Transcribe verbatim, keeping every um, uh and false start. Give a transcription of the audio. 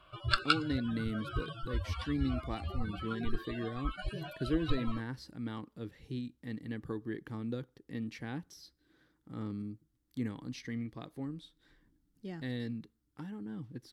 I won't name names, but like streaming platforms really need to figure out, because yeah. there's a mass amount of hate and inappropriate conduct in chats, um, you know, on streaming platforms. Yeah. And I don't know. It's